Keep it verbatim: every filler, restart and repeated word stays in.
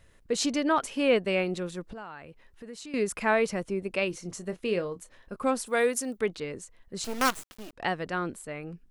But she did not hear the angel's reply, for the shoes carried her through the gate into the fields, across roads and bridges, and she must keep ever dancing.